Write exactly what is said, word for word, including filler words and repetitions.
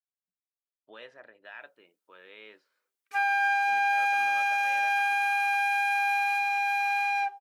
puedes arriesgarte, puedes comenzar otra nueva carrera.